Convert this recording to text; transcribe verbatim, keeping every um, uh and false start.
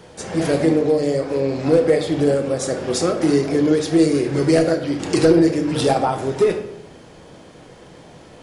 Il fait que nous avons moins perçu de un virgule cinq pour cent et que nous espérons, nous bien entendu, étant donné que le budget n'a pas voté,